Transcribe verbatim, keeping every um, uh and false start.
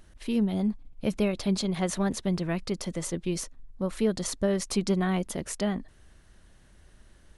Few men, if their attention has once been directed to this abuse, will feel disposed to deny its extent.